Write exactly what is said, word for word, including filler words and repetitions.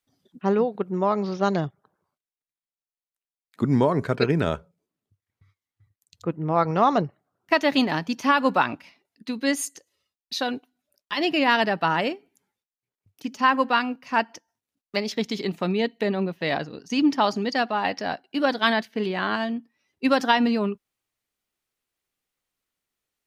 Hallo, guten Morgen, Susanne. Guten Morgen, Katharina. Guten Morgen, Norman. Katharina, die Targobank. Du bist schon einige Jahre dabei. Die Targobank hat, wenn ich richtig informiert bin, ungefähr also siebentausend Mitarbeiter, über dreihundert Filialen, über drei Millionen